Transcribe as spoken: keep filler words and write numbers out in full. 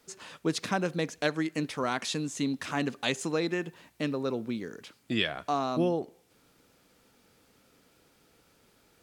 which kind of makes every interaction seem kind of isolated and a little weird. Yeah. Um, well,